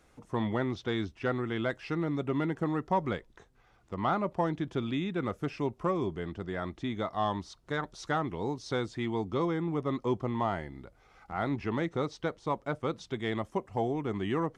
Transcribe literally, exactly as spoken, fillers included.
From Wednesday's general election in the Dominican Republic. The man appointed to lead an official probe into the Antigua arms sc scandal says he will go in with an open mind. And Jamaica steps up efforts to gain a foothold in the European